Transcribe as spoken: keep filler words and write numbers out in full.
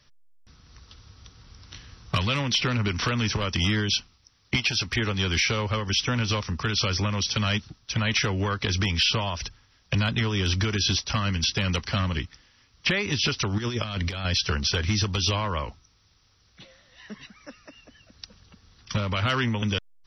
Uh, Leno and Stern have been friendly throughout the years. Each has appeared on the other show. However, Stern has often criticized Leno's Tonight Tonight Show work as being soft and not nearly as good as his time in stand-up comedy. Jay is just a really odd guy, Stern said. He's a bizarro. uh, by hiring Melinda